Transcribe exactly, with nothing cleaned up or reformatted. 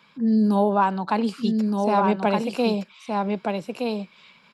No va, no califica. O No sea, va, me no parece que califica. O sea, me parece que